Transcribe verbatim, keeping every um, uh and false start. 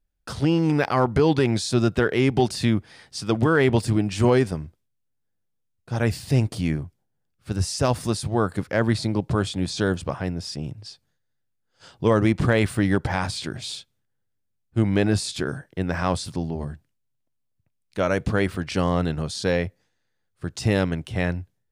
clean our buildings so that they're able to, so that we're able to enjoy them. God, I thank you for the selfless work of every single person who serves behind the scenes. Lord, we pray for your pastors who minister in the house of the Lord. God, I pray for John and Jose, for Tim and Ken,